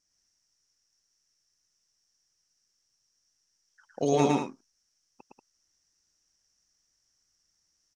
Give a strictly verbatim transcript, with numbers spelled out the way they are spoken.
โอ้